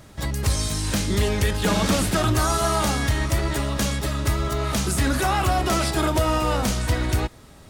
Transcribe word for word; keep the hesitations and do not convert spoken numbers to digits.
Мин бит ялгыз тырна, зинһар адаштырма.